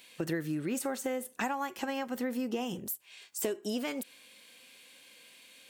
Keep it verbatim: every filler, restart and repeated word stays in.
with review resources. I don't like coming up with review games. So even